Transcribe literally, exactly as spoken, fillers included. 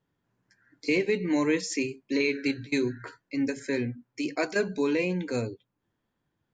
David Morrissey played the Duke in the film "The Other Boleyn Girl".